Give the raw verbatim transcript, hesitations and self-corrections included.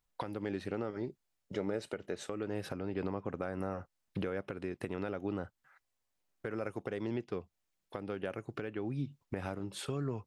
Cuando me lo hicieron a mí, yo me desperté solo en ese salón y yo no me acordaba de nada. Yo había perdido, tenía una laguna, pero la recuperé ahí mismito. Cuando ya recuperé, yo, uy, me dejaron solo.